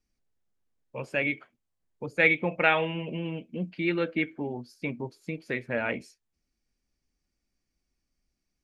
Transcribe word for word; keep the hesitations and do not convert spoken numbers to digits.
Consegue, consegue comprar um, um, um quilo aqui por cinco, cinco, seis reais.